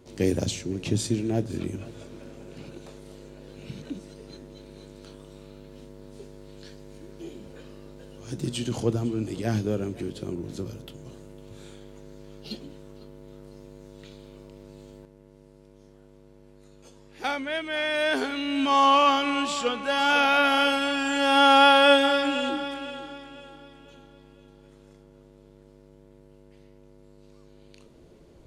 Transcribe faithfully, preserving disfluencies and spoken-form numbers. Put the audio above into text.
غیر از شما کسی رو نداریم. باید یه جوری خودم رو نگه دارم که بتونم روزه براتون بخونم. همه مهمان شدن،